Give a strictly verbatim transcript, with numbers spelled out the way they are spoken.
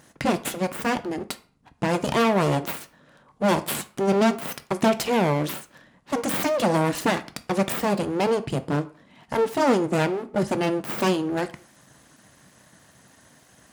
pitch of excitement by the Allies, which, in the midst of their terrors, had the singular effect of exciting many people and filling them with an insane recklessness.